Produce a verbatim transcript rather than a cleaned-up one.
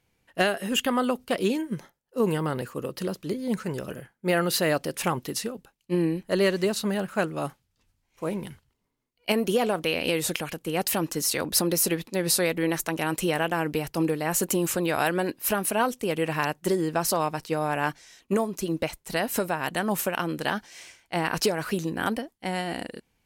Eh, hur ska man locka in unga människor då till att bli ingenjörer? Mer än att säga att det är ett framtidsjobb. Mm. Eller är det det som är själva poängen? En del av det är ju såklart att det är ett framtidsjobb. Som det ser ut nu så är du nästan garanterad arbete om du läser till ingenjör. Men framförallt är det ju det här att drivas av att göra någonting bättre för världen och för andra. Eh, att göra skillnad. Eh,